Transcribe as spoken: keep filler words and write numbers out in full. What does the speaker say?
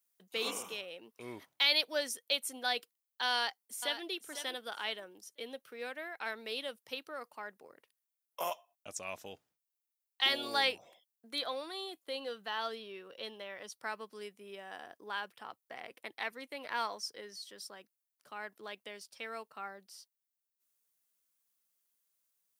the base game, Ooh. and it was it's like uh seventy percent of the items in the pre-order are made of paper or cardboard. Oh, that's awful. And Ooh. like the only thing of value in there is probably the uh, laptop bag, and everything else is just like card. Like there's tarot cards.